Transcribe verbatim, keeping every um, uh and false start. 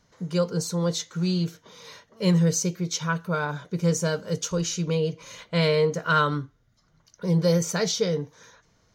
guilt and so much grief in her sacred chakra because of a choice she made. And um, in the session,